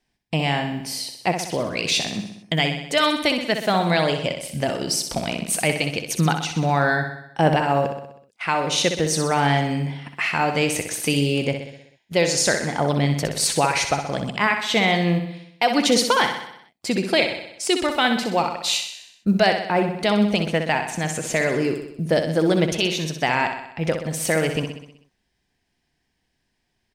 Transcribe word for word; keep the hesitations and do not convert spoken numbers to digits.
and exploration. And I don't think the film really hits those points. I think it's much more about how a ship is run, how they succeed. There's a certain element of swashbuckling action, which is fun, to be clear. Super fun to watch. But I don't think that that's necessarily the, the limitations of that. I don't necessarily think